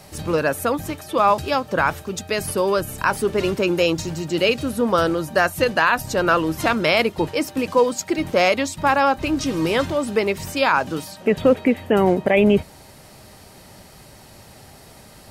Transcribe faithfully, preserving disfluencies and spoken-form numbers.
exploração sexual e ao tráfico de pessoas. A superintendente de Direitos Humanos da SEDAST, Ana Lúcia Américo, explicou os critérios para o atendimento aos beneficiados. Pessoas que estão para iniciar